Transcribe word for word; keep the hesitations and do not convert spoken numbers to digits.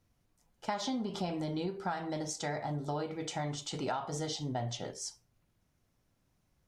Cashin became the new Prime Minister and Lloyd returned to the opposition benches.